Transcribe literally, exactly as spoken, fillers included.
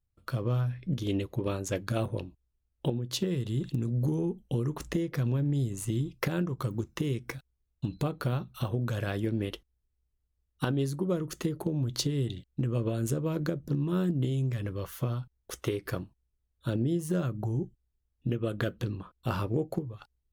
gakaba gaine kubanza gahwamu. Omuceeri nigwo orikuteekamu amaizi kandi okaguteeka mpaka ahu garayomera. Amaizi agu barikuteeka omu muceeri nibabanza bagapima ninga nibafa kuteekamu. Amaizi ago nibagapima ahabw'okuba